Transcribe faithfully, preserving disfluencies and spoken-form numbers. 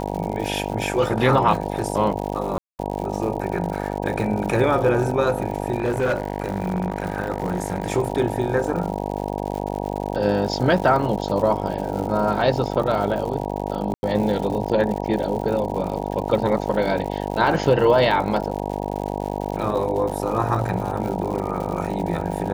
مش مش واخد مدينا حقه حق تحس. اه اه بالظبط كده. لكن كريم عبد العزيز بقى في الفيل الازرق كان كان حاجه كويسه. انت شفت الفيل الازرق؟ آه، سمعت عنه بصراحة، يعني أنا عايز أتفرج عليه أوي، بما إن إيراداته يعني كتير أوي كده، ففكرت إن أنا أتفرج عليه. أنا عارف الرواية عامة. اه هو بصراحه كان عامل دور رهيب يعني. الفيل